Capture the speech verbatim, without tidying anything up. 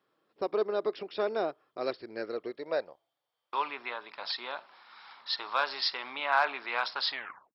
Θα πρέπει να παίξουν ξανά, αλλά στην έδρα του ηττημένο. Όλη η διαδικασία σε βάζει σε μια άλλη διάσταση.